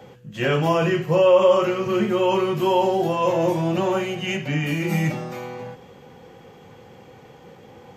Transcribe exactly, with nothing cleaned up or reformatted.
Cemali parlıyor doğan ay gibi.